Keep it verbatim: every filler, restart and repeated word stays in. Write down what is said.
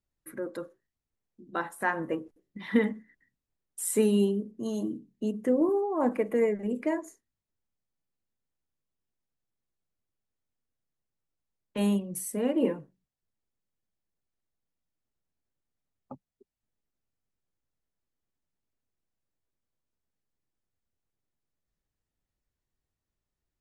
Fruto bastante. Sí, ¿y, y tú a qué te dedicas? ¿En serio?